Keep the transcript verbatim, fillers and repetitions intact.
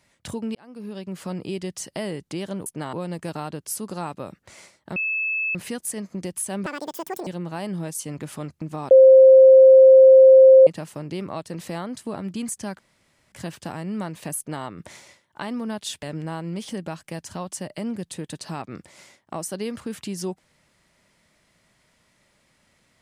trugen die Angehörigen von Edith L. deren Urne gerade zu Grabe. Am vierzehnten Dezember in ihrem Reihenhäuschen gefunden worden. Meter von dem Ort entfernt, wo am Dienstag Kräfte einen Mann festnahmen. Ein Monat später im nahen Michelbach Gertraute N. getötet haben. Außerdem prüft die so